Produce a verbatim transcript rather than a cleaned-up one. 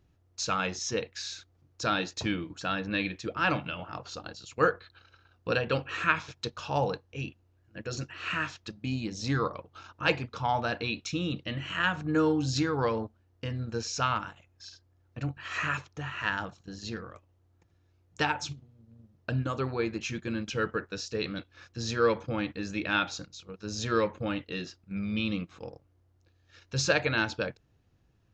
size six, size two, size negative two. I don't know how sizes work, but I don't have to call it eight. There doesn't have to be a zero. I could call that eighteen and have no zero in the size. I don't have to have the zero. That's another way that you can interpret the statement, the zero point is the absence, or the zero point is meaningful. The second aspect,